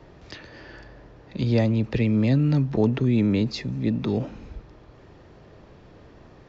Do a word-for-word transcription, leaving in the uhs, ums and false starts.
Я непременно буду иметь в виду.